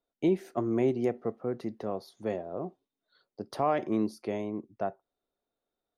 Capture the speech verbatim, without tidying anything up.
If a media property does well, the tie-ins gain that